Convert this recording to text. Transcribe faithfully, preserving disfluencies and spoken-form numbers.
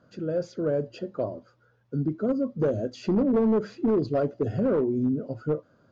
She last read Chekhov, and because of that she no longer feels like the heroine of her